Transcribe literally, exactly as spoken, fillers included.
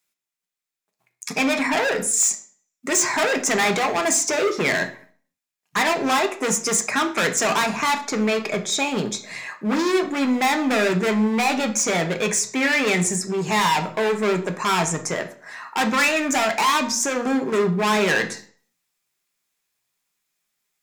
And it hurts. This hurts, and I don't want to stay here. I don't like this discomfort, so I have to make a change. We remember the negative experiences we have over the positive. Our brains are absolutely wired